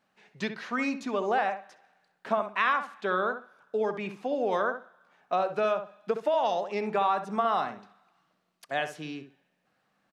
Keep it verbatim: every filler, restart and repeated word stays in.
Decree to elect come after or before uh, the, the fall in God's mind, as he